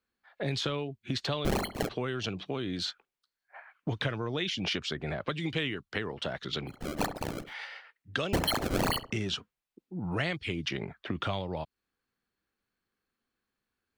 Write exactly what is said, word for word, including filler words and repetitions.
And so he's telling employers and employees what kind of relationships they can have. But you can pay your payroll taxes. And gun is rampaging through Colorado.